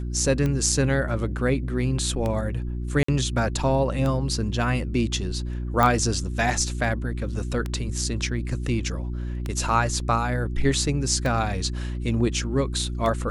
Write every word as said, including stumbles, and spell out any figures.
set in the center of a great green sward, fringed by tall elms and giant beeches, rises the vast fabric of the thirteenth century cathedral, its high spire piercing the skies, in which rooks are